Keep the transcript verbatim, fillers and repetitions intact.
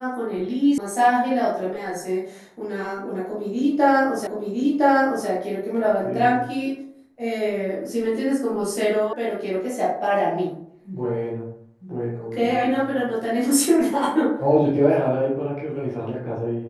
con el liso, masaje, la otra me hace una, una comidita, o sea, comidita, o sea, quiero que me lo hagan Sí. tranqui, eh, si me entiendes, como cero, pero quiero que sea para mí. Bueno, bueno, Ok, ay bueno. no, pero no tan emocionado. No, yo te iba a dejar ahí para que organizar la casa y